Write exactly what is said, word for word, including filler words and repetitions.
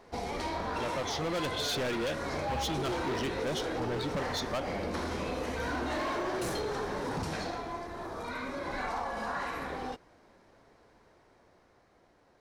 La persona beneficiària pot signar els projectes on hagi participat.